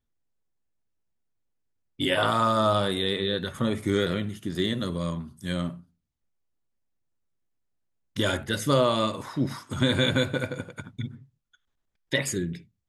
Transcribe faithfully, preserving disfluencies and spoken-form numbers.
Ja, ja, ja, davon habe ich gehört, habe ich nicht gesehen, aber ja. Ja, das war puh. Wechselnd.